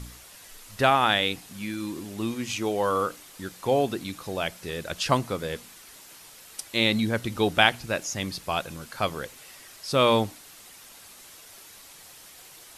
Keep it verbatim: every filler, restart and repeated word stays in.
die, you lose your your gold that you collected, a chunk of it, and you have to go back to that same spot and recover it. So